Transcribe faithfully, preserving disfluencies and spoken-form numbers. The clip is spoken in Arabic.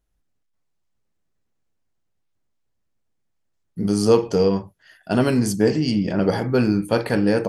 بالظبط اه. انا بالنسبه لي انا بحب الفاكهه اللي هي